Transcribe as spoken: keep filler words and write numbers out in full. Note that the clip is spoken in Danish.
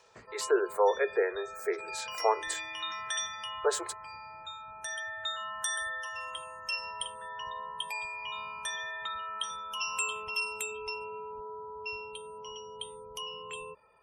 i stedet for at danne fælles front. Resultat